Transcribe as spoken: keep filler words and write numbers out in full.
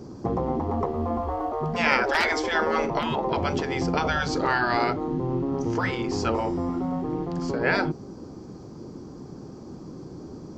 Yeah, Dragon's Fear among oh, a bunch of these others are uh, free, so, so yeah.